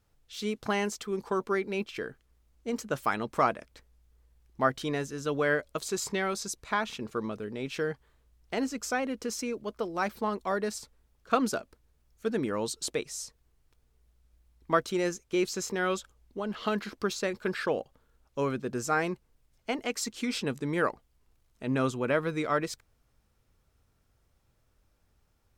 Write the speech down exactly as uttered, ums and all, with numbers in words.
she plans to incorporate nature into the final product. Martinez is aware of Cisneros' passion for Mother Nature and is excited to see what the lifelong artist comes up for the mural's space. Martinez gave Cisneros one hundred percent control over the design and execution of the mural, and knows whatever the artist